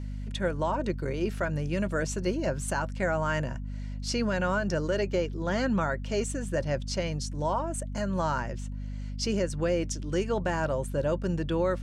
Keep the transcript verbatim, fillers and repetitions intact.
her law degree from the University of South Carolina. She went on to litigate landmark cases that have changed laws and lives. She has waged legal battles that opened the door